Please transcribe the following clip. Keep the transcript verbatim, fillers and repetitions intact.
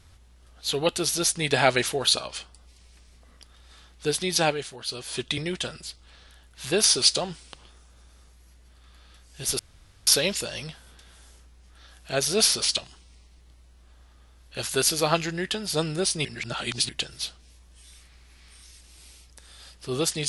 So what does this need to have a force of? This needs to have a force of fifty newtons. This system is the same thing as this system. If this is one hundred newtons, then this needs ninety newtons. So this needs